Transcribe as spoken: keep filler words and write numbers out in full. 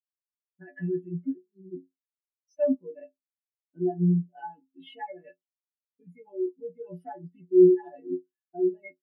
that kind of thing, put some stuff on it, and then uh, share it with your with your friends, people you know, and they